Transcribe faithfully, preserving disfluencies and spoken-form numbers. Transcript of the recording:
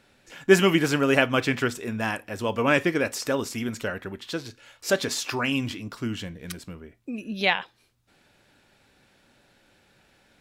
This movie doesn't really have much interest in that as well. But when I think of that Stella Stevens character, which is just such a strange inclusion in this movie. Yeah.